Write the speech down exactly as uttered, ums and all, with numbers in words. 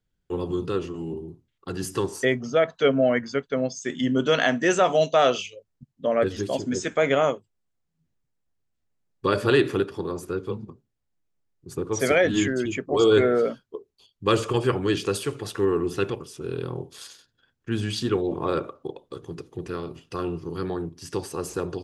Pour l'avantage au- à distance. Exactement, exactement. C'est, il me donne un désavantage dans la distance, mais Effectivement. c'est pas grave. Bah, il fallait, il fallait prendre un sniper. Le sniper, C'est c'est vrai, plus tu, utile. tu Ouais, penses ouais. que... Bah, je te confirme, oui, je t'assure, parce que le sniper, c'est en- plus utile en- à- quand, quand tu as vraiment une distance assez importante